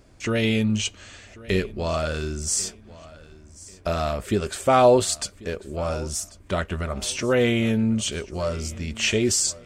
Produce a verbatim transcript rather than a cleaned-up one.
Strange. It was uh, Felix Faust. It was Doctor Venom Strange. It was the chase